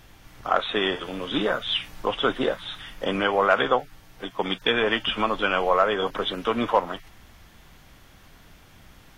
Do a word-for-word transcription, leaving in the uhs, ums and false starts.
hace unos días, dos, tres días, en Nuevo Laredo, el Comité de Derechos Humanos de Nuevo Laredo presentó un informe